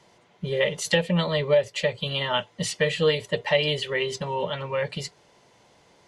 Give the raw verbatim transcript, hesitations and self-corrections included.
Yeah, it's definitely worth checking out, especially if the pay is reasonable and the work is